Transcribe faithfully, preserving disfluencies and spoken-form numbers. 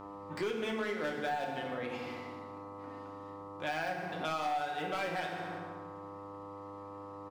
Good memory or a bad memory? Bad. Uh, anybody have?